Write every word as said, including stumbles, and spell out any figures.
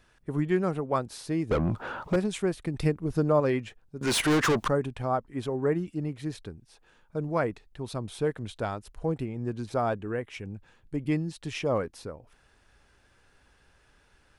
If we do not at once see them, let us rest content with the knowledge that the spiritual prototype is already in existence, and wait till some circumstance pointing in the desired direction begins to show itself.